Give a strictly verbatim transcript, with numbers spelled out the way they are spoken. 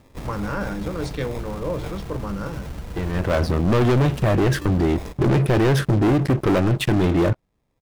manada, eso no es que uno o dos, eso es por manada. Tienes razón, no, yo me quedaría escondido, yo me quedaría escondido y por la noche me iría